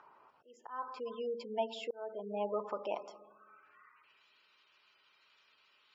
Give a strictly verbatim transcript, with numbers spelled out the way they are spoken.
It's up to you to make sure they never forget.